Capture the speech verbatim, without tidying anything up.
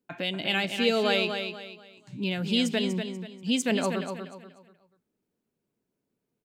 happen. And I feel, and I feel like, like, you know, he's, you know, been, he's been, he's been, he's over, been over, over